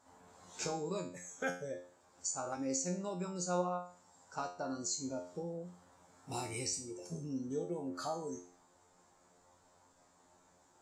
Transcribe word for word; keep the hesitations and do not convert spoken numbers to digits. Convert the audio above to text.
겨울은 사람의 생로병사와 같다는 생각도 많이 했습니다. 봄, 여름, 가을